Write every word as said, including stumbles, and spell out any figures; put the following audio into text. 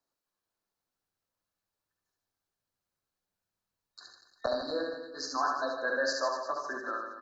Ambient is not like the rest of the filter.